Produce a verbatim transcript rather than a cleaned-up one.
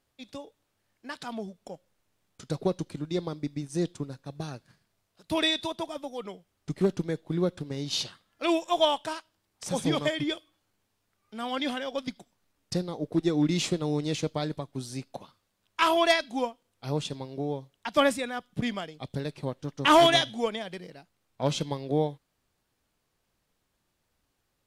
itu na kamuhuko. Tutakuwa tukirudia mabibi zetu na kabaga. Tuli tu tukathuguno. Tukiwa tumekuliwa tumeisha. Leo ugoka usioherio na wani hale ugothiko. Tena ukuje ulishwe na uonyeshwe pale pa kuzikwa. Ahore guo. Aoshe manguo. Atole ciana primary. Apeleke watoto. Ahore guo ni adirera. Aoshe manguo.